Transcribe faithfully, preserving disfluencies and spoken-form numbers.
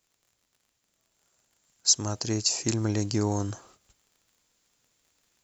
смотреть фильм легион